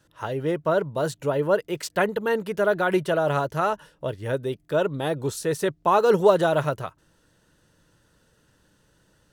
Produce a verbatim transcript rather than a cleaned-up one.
Highway पर bus driver एक stuntman की तरह गाड़ी चला रहा था और यह देख कर मैं गुस्से से पागल हुआ जा रहा था।